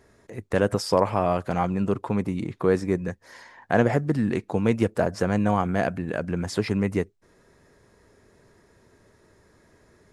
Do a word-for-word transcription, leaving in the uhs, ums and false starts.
التلاتة الصراحة كانوا عاملين دور كوميدي كويس جدا. انا بحب ال- الكوميديا بتاعت زمان نوعا ما، قبل قبل ما السوشيال ميديا.